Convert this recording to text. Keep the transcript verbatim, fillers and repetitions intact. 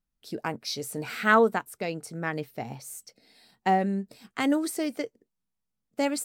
you anxious and how that's going to manifest. Um, and also that there are